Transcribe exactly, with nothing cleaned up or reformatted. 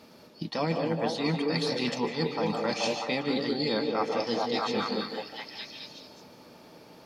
He died in a presumed accidental airplane crash barely a year after his accident.